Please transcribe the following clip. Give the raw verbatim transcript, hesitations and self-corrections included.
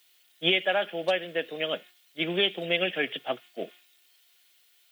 이에 따라 조 바이든 대통령은 미국의 동맹을 결집하고